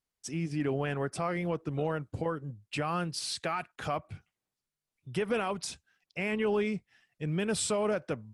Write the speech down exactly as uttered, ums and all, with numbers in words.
It's easy to win. We're talking about the more important John Scott Cup given out annually in Minnesota at the